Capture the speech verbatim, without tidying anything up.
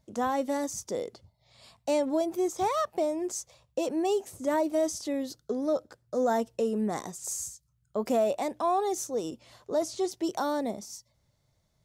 divested. And when this happens, it makes divestors look like a mess. Okay? And honestly, let's just be honest.